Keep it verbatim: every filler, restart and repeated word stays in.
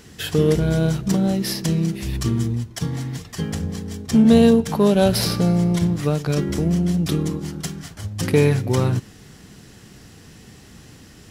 Chorar mais sem fim, meu coração vagabundo quer guardar.